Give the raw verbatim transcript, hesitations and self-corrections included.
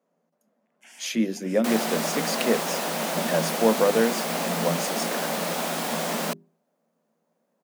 She is the youngest of six kids and has four brothers and one sister.